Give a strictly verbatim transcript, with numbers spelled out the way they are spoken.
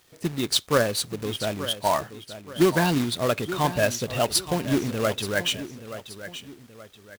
actively express what those values are. Your values are like a compass that helps point you in the right direction.